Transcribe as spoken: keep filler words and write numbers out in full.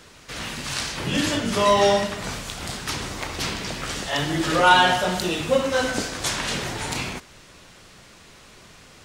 Use and go, and we derive something equivalent